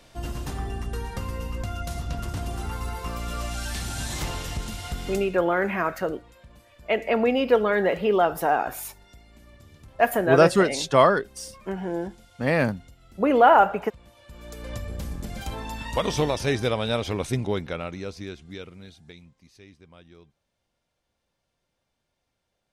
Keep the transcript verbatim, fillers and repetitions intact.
We need to learn how to, and, and we need to learn that he loves us. That's another thing. Well, that's thing. where it starts. Mm-hmm. Man. We love because... Bueno, son las seis de la mañana, son las cinco en Canarias y es viernes veintiséis de mayo.